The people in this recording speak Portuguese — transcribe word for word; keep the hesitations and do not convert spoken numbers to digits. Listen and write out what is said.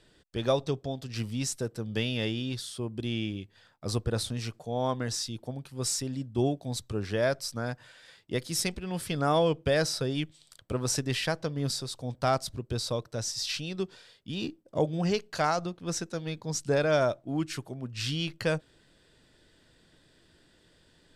pegar o teu ponto de vista também aí sobre as operações de e-commerce, como que você lidou com os projetos, né? E aqui sempre no final eu peço aí para você deixar também os seus contatos para o pessoal que está assistindo e algum recado que você também considera útil como dica.